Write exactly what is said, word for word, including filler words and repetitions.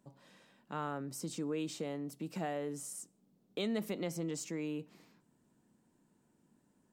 um, situations, because in the fitness industry,